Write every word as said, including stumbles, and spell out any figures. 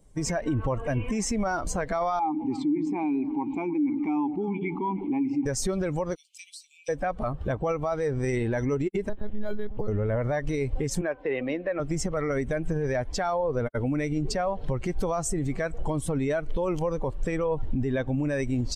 Noticia importantísima. Se acaba de subirse al portal de Mercado Público la licitación del borde costero segunda etapa, la cual va desde la glorieta terminal del pueblo. La verdad que es una tremenda noticia para los habitantes de Achao, de la comuna de Quinchao, porque esto va a significar consolidar todo el borde costero de la comuna de Quinchao.